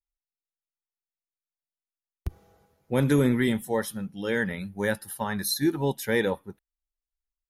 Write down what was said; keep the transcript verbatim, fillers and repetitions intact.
When doing reinforcement learning, we have to find a suitable trade-off between